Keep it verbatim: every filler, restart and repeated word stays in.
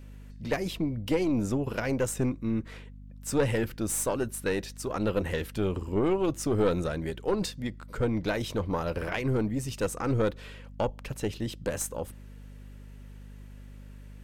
gleichem Gain so rein, dass hinten zur Hälfte Solid State, zur anderen Hälfte Röhre zu hören sein wird. Und wir können gleich nochmal reinhören, wie sich das anhört, ob tatsächlich Best of